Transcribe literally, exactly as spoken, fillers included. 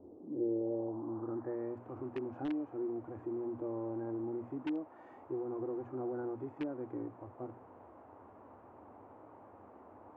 Eh, durante estos últimos años ha habido un crecimiento en el municipio y bueno, creo que es una buena noticia de que por parte